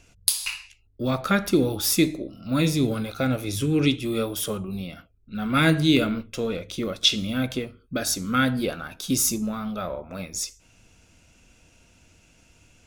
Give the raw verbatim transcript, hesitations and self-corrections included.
Wakati wa usiku, mwezi huonekana vizuri juu ya uso wa dunia, na maji ya mto yakiwa chini yake, basi maji yanaakisi mwanga wa mwezi.